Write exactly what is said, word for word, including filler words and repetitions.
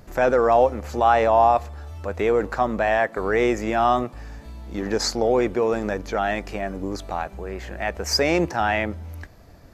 feather out and fly off, but they would come back, raise young. You're just slowly building that giant Canada goose population. At the same time,